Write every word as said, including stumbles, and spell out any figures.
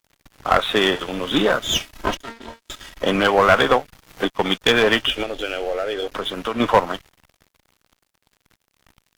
hace unos días, en Nuevo Laredo, el Comité de Derechos Humanos de Nuevo Laredo presentó un informe